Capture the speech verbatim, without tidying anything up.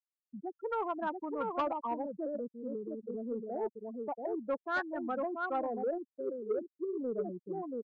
जखनो हमरा कोनो बड़ आवश्यक रहै छै तऽ ओइ दुकान में मदद करऽ लेल रहे छै।